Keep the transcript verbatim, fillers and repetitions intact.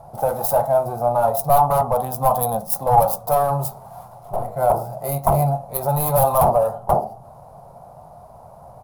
thirty seconds is a nice number, but it's not in its lowest terms, because eighteen is an even number.